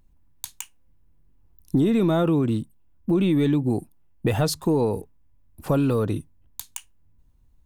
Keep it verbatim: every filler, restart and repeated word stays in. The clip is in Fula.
Nyiri marori ɓuri welugo ɓe hasko follore.